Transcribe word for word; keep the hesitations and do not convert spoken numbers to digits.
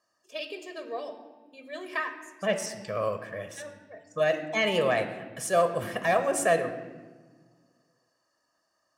taken to the role. He really has. Let's go, Chris. Go, Chris. But anyway, so I almost said